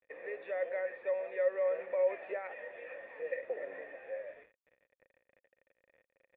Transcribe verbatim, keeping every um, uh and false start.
The dragon sound you run bout ya.